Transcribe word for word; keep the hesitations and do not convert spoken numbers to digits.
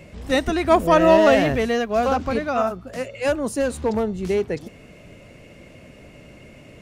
Tenta ligar o farol é, aí, beleza? Agora dá pra ligar. Eu não sei os comandos direito aqui.